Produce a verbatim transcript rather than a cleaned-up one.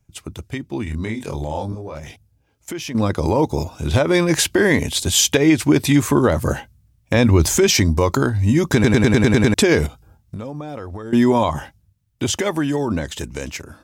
it's with the people you meet along the way. Fishing like a local is having an experience that stays with you forever. And with Fishing Booker, you can too, no matter where you are. Discover your next adventure